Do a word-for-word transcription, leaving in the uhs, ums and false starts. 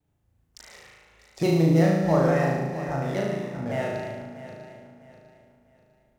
Till min hjälp har jag en panel med